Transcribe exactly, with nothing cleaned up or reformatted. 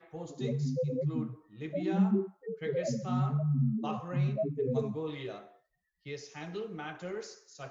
postings include Libya, Kyrgyzstan, Bahrain, and Mongolia. He has handled matters such